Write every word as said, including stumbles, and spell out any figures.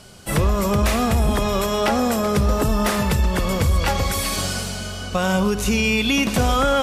पाउथिली त